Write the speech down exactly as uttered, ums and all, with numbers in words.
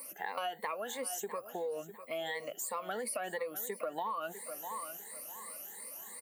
Uh, that was just super cool, and so I'm really sorry that it was super long.